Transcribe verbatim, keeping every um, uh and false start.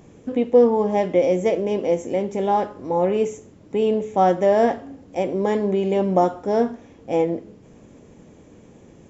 People who have the exact name as Lancelot Maurice Pennefather Edmund William Barker and